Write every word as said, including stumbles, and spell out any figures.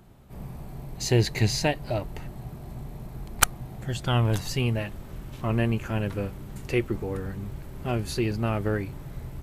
It says cassette up. First time I've seen that on any kind of a tape recorder, and obviously it's not a very